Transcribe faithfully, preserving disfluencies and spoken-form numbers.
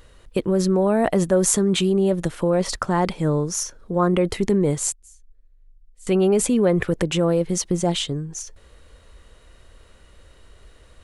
It was more as though some genie of the forest-clad hills wandered through the mists, singing as he went with the joy of his possessions.